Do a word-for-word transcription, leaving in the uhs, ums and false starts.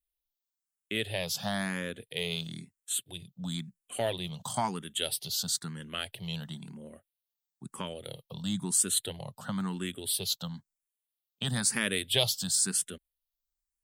it has had a, we, we hardly even call it a justice system in my community anymore. We call it a, a legal system or criminal legal system. It has had a justice system